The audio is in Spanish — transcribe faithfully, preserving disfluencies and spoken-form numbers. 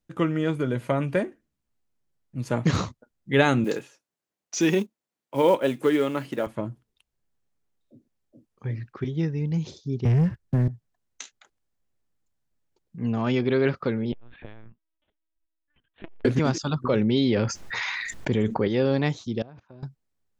colmillos de elefante, o sea, grandes, Sí. o el cuello de una jirafa. O el cuello de una jirafa. No, yo creo que los colmillos. O sea, la última son los colmillos. Pero el cuello de una jirafa.